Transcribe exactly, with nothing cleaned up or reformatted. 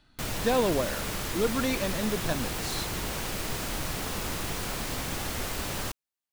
Delaware, liberty and independence.